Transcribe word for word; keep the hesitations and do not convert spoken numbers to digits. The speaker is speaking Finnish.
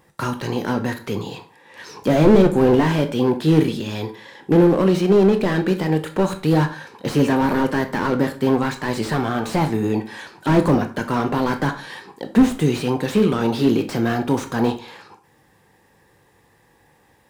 kautani Albertiniin. Ja ennen kuin lähetin kirjeen, minun olisi niin ikään pitänyt pohtia, siltä varalta, että Albertin vastaisi samaan sävyyn, aikomattakaan palata, pystyisinkö silloin hillitsemään tuskani.